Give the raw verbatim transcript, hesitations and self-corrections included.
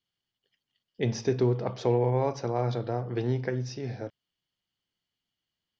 Institut absolvovala celá řada vynikajících her.